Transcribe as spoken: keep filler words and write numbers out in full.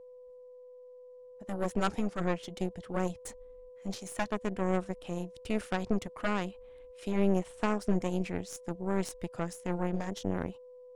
But there was nothing for her to do but wait, and she sat at the door of the cave, too frightened to cry, fearing a thousand dangers, the worst because they were imaginary.